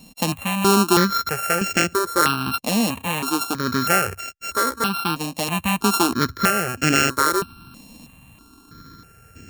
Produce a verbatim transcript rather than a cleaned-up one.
companion gifts to first paper friends, and irresistible desserts. Start by choosing thirty-five percent with care in our body.